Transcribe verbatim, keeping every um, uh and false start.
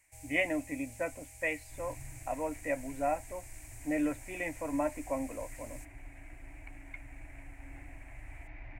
Viene utilizzato spesso, a volte abusato, nello stile informatico anglofono.